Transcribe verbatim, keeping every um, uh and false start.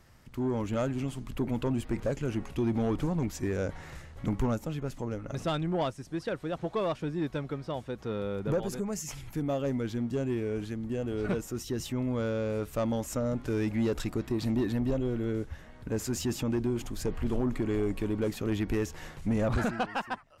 Plutôt, en général, les gens sont plutôt contents du spectacle. Là, j'ai plutôt des bons retours, donc c'est euh, donc pour l'instant, j'ai pas ce problème-là. Mais c'est un humour assez spécial. Faut dire pourquoi avoir choisi des thèmes comme ça en fait. Euh, bah parce que moi, c'est ce qui me fait marrer. Moi, j'aime bien les, euh, j'aime bien le, l'association euh, femme enceinte, euh, aiguille à tricoter. J'aime bien, j'aime bien le, le, l'association des deux. Je trouve ça plus drôle que, le, que les blagues sur les G P S. Mais après, c'est, c'est...